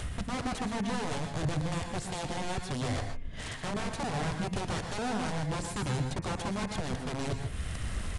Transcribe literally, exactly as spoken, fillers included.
Welcome to Virginia, and have not received an answer yet. I want to know if you can get anyone in this city to go to Richmond for me.